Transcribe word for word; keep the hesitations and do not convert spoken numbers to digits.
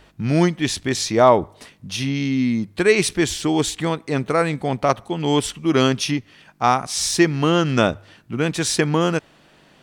muito especial de três pessoas que entraram em contato conosco durante a semana. Durante a semana,